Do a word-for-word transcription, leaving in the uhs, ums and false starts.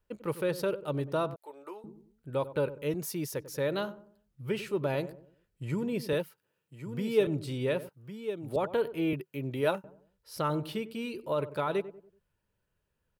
Professor Amitabh Kundu, doctor NC. Saxena, विश्व bank, UNICEF, बी.एम.जी.एफ़., water aid India, सांख्यिकी और कार्य